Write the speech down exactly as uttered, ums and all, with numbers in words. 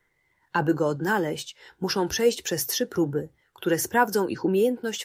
Aby go odnaleźć, muszą przejść przez trzy próby, które sprawdzą ich umiejętność